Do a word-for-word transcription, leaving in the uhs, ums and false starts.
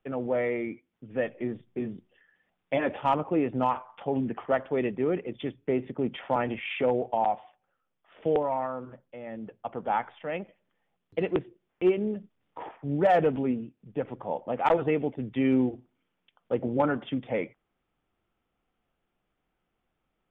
in a way that is is anatomically is not totally the correct way to do it. It's just basically trying to show off forearm and upper back strength. And it was incredibly difficult. Like, I was able to do like one or two takes.